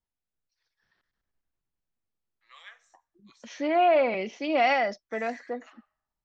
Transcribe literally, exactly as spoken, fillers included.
¿No es? ¿O sí? Sí, sí es, pero es que